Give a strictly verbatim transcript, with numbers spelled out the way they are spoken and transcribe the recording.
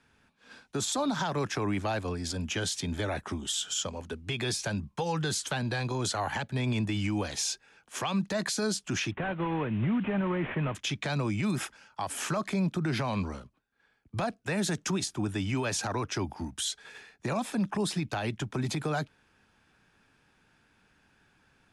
The Son Jarocho revival isn't just in Veracruz. Some of the biggest and boldest fandangos are happening in the U S. From Texas to Chicago, a new generation of Chicano youth are flocking to the genre. But there's a twist with the U S Jarocho groups. They're often closely tied to political activity.